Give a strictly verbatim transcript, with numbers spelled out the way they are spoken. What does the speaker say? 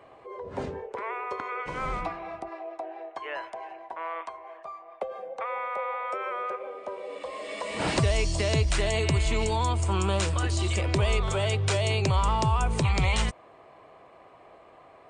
Take, take, take what you want from me, but you can't break, break, break my heart from me.